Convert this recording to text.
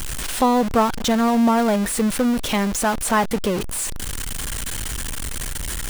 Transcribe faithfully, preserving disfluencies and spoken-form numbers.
fall brought General Marlanxon from the camps outside the gates.